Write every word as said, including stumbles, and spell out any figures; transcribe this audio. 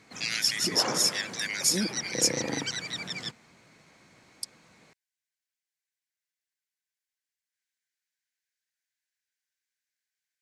Sí, sí, sí, sí, demasiado. Eh,